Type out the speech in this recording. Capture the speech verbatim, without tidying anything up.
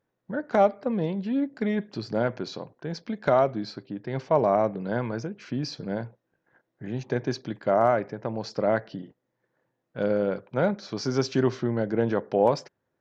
Mercado também de criptos, né, pessoal? Tenho explicado isso aqui, tenho falado, né? Mas é difícil, né? A gente tenta explicar e tenta mostrar que, uh, né? Se vocês assistiram o filme A Grande Aposta,